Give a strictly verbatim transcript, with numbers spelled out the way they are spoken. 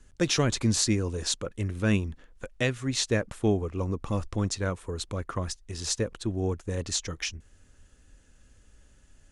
They try to conceal this, but in vain, for every step forward along the path pointed out for us by Christ is a step toward their destruction.